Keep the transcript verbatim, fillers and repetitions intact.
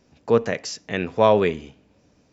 Kotex and Huawei